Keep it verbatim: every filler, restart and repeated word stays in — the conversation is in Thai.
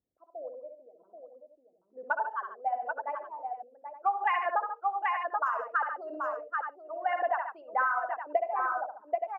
ถ้าปูนี่ได้เปลี่ยนปูนี่ได้เปลี่ยนหรือมาตรฐานโรงแรมมันได้แค่แล้วมันได้โรงแรมมันต้องโรงแรมมันต้องหลายพันคืนหลายพันคืนโรงแรมระดับสี่ดาวระดับได้ดาวทำได้แค่